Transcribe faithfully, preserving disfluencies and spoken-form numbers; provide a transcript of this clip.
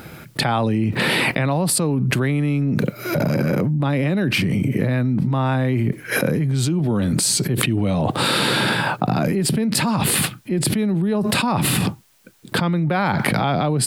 tally, and also draining uh, my energy and my uh, exuberance, if you will. Uh, it's been tough. It's been real tough coming back. I, I was